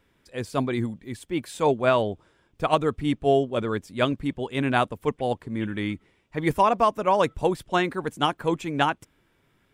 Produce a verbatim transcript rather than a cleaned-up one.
as somebody who speaks so well to other people, whether it's young people in and out the football community. Have you thought about that at all? Like post-playing curve, it's not coaching, not